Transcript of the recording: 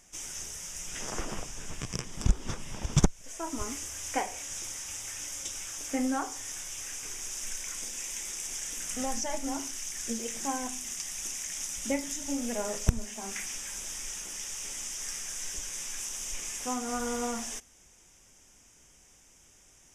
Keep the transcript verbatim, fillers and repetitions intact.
Pessoal, mano, kijk. Ik ben nat. En dan sta ik nat. Dus ik ga dertig seconden eronder staan. Van uh,